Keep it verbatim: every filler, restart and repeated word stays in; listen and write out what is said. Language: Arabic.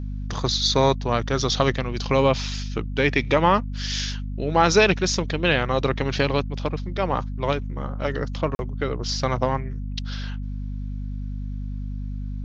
تخصصات وهكذا. اصحابي كانوا بيدخلوها بقى في بدايه الجامعه، ومع ذلك لسه مكمله، يعني اقدر اكمل فيها لغايه ما اتخرج من الجامعه، لغايه ما اجي اتخرج وكده. بس انا طبعا